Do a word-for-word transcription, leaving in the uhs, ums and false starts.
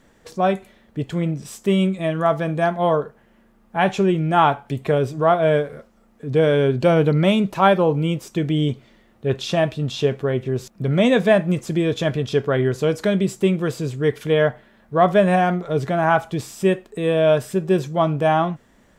It's like between Sting and Rob Van Dam, or actually not, because uh, the, the the main title needs to be the championship right here. The main event needs to be the championship right here. So it's going to be Sting versus Ric Flair. Rob Van Dam is going to have to sit uh, sit this one down.